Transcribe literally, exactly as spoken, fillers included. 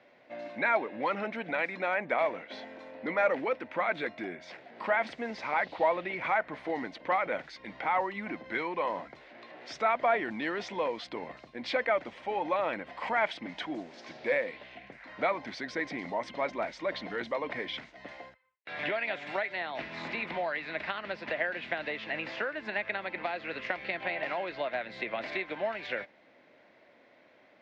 Now at one hundred ninety-nine dollars. No matter what the project is, Craftsman's high-quality, high-performance products empower you to build on. Stop by your nearest Lowe's store and check out the full line of Craftsman tools today. Valid through six eighteen while supplies last. Selection varies by location. Joining us right now, Steve Moore. He's an economist at the Heritage Foundation, and he served as an economic advisor to the Trump campaign, and always love having Steve on. Steve, good morning, sir.